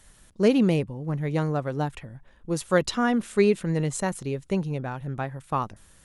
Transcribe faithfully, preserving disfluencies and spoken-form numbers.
Lady Mabel, when her young lover left her, was for a time freed from the necessity of thinking about him by her father.